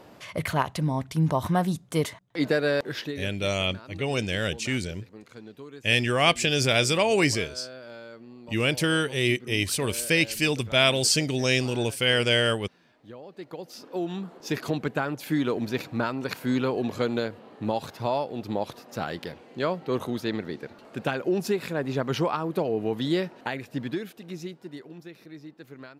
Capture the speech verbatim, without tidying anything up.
erklärte Martin Bachmann weiter. And uh, I go in there, I choose him, and your option is as it always is. You enter a, a sort of fake field of battle, single lane little affair there. With ja, da geht es um sich kompetent fühlen, um sich männlich fühlen, um können Macht haben und Macht zeigen. Ja, durchaus immer wieder. Der Teil Unsicherheit ist aber schon auch da, wo wir eigentlich die bedürftige Seite, die unsichere Seite für Männer